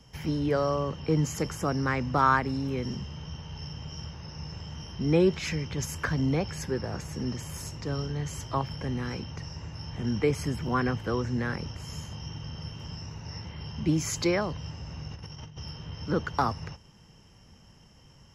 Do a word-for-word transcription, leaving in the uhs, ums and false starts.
feel insects on my body, and nature just connects with us in the stillness of the night. And this is one of those nights. Be still. Look up.